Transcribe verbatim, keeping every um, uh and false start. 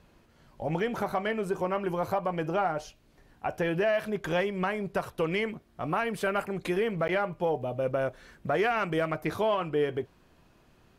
אומרים חכמינו זיכרונם לברכה במדרש, אתה יודע איך נקראים מים תחתונים? המים שאנחנו מכירים בים פה, ב- ב- ב- בים, בים התיכון, ב- ב-